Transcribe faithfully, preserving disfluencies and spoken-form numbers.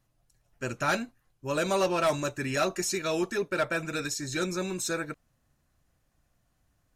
Per tant, volem elaborar un material que siga útil per a prendre decisions amb un cert grau